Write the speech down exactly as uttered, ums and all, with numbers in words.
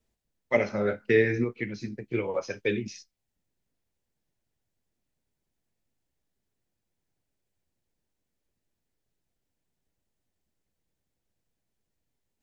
para saber qué es lo que uno siente que lo va a hacer feliz.